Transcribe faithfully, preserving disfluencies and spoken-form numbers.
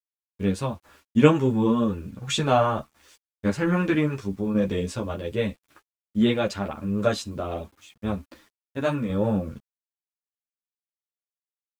그래서 이런 부분 혹시나 제가 설명드린 부분에 대해서 만약에 이해가 잘 안 가신다 보시면 해당 내용